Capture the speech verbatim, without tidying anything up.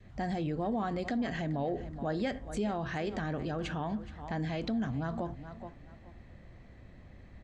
但係如果話你今日係冇，唯一只有喺大陸有廠，但係東南亞國